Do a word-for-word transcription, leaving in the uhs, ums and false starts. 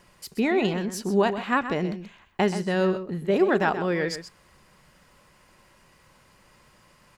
experience what happened as though they were that lawyer's